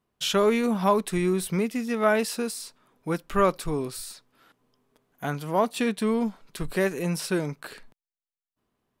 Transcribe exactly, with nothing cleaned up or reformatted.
show you how to use MIDI devices with Pro Tools and what you do to get in sync.